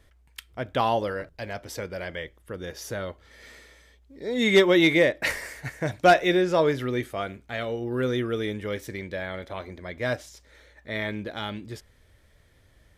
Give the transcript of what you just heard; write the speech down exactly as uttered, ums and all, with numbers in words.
a dollar an episode that I make for this. So you get what you get. But it is always really fun. I really, really enjoy sitting down and talking to my guests, and um, just